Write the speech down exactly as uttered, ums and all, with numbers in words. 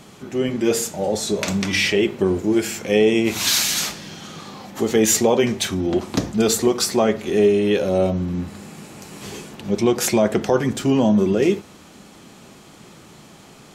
Doing this also on the shaper with a with a slotting tool. This looks like a um, it looks like a parting tool on the lathe.